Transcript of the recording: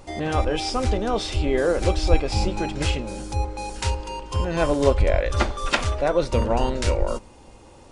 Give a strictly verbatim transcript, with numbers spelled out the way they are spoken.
Now, there's something else here. It looks like a secret mission. I'm gonna have a look at it. That was the wrong door.